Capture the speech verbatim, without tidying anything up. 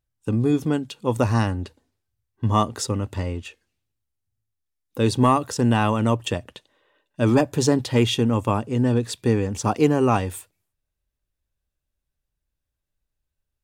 The movement of the hand, marks on a page. Those marks are now an object, a representation of our inner experience, our inner life.